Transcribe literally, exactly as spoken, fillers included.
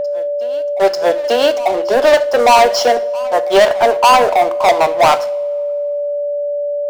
It wurdt tiid om dúdlik te meitsjen dat hjir in ei oankommen moat.